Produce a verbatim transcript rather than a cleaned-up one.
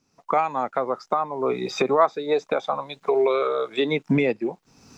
Cana Kazahstanului, serioasă este așa numitul venit mediu,